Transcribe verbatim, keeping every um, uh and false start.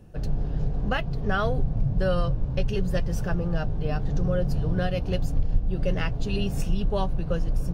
But now the eclipse that is coming up day after tomorrow, it's lunar eclipse. You can actually sleep off because it's